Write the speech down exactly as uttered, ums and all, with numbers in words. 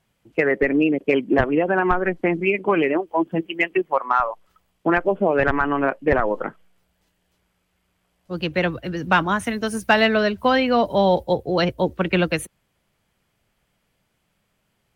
que determine que la vida de la madre esté en riesgo y le dé un consentimiento informado. Una cosa o de la mano de la otra. Ok, pero vamos a hacer entonces vale lo del código o, o, o, o porque lo que